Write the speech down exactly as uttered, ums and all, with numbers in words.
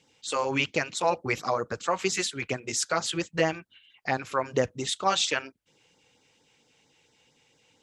So we can talk with our petrophysicists, we can discuss with them, and from that discussion,